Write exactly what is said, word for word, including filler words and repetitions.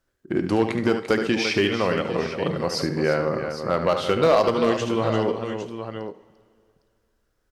The Walking Dead'daki şeyin oyna oynamasıydı yani. Yani başlarında adamın oyunculuğu hani o